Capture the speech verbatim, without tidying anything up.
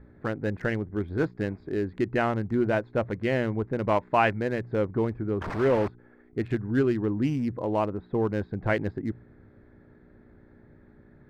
different than training with resistance is get down and do that stuff again within about five minutes of going through those drills. It should really relieve a lot of the soreness and tightness that you